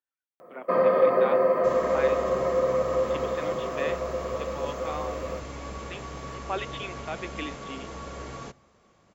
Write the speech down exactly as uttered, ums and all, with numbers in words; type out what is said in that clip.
para poder fritar, mas se você não tiver, você coloca um, tem um palitinho, sabe? Aqueles de